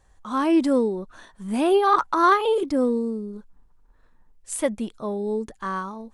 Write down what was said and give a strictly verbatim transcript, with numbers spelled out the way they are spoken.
"Idle! They are idle!" said the Old Owl.